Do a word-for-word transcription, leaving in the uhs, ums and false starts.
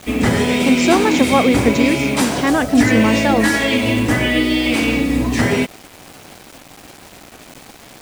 And so much of what we produce, we cannot consume ourselves.